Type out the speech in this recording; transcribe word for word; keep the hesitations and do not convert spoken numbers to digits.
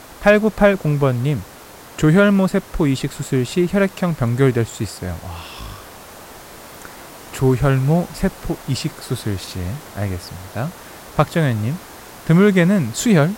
팔구팔공 번님, 조혈모 세포 이식 수술 시 혈액형 변결될 수 있어요. 와. 조혈모 세포 이식 수술 시. 알겠습니다. 박정현님, 드물게는 수혈,